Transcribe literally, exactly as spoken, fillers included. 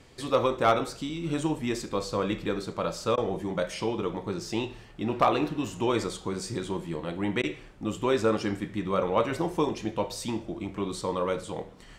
O Davante Adams que resolvia a situação ali, criando separação, ouvia um back shoulder, alguma coisa assim, e no talento dos dois as coisas se resolviam, né? Green Bay, nos dois anos de M V P do Aaron Rodgers, não foi um time top cinco em produção na Red Zone.